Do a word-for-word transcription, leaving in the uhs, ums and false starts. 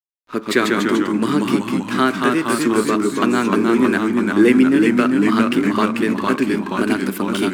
ꯍꯛꯆꯥꯡꯗꯨ ꯃꯍꯥꯛꯀꯤ ꯊꯥ ꯇꯔꯦꯠ ꯁꯨꯔꯕ ꯑꯉꯥꯡ ꯑꯃꯅ ꯂꯩꯃꯤꯟꯅꯔꯤꯕ ꯃꯍꯥꯛꯀꯤ ꯃꯄꯥꯟꯊꯦꯝ ꯑꯗꯨꯒꯤ ꯃꯅꯥꯛꯇ ꯐꯝꯈꯤ꯫